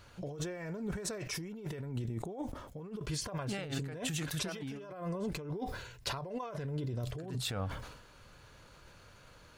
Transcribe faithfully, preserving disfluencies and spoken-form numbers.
어제는 회사의 주인이 되는 길이고 오늘도 비슷한 말씀이신데 네, 그러니까 주식, 투자 주식 투자라는 것은 결국 자본가가 되는 길이다. 돈. 그렇죠.